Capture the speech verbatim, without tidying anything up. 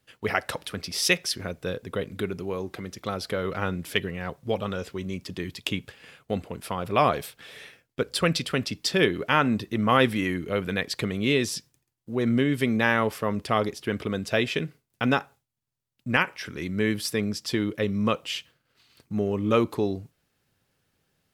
we had COP twenty-six, we had the, the great and good of the world coming to Glasgow and figuring out what on earth we need to do to keep one point five alive. But twenty twenty-two, and in my view, over the next coming years, we're moving now from targets to implementation, and that naturally moves things to a much more local